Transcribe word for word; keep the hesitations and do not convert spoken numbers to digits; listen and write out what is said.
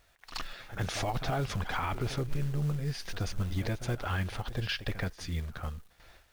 Ein Vorteil von Kabelverbindungen ist, dass man jederzeit einfach den Stecker ziehen kann.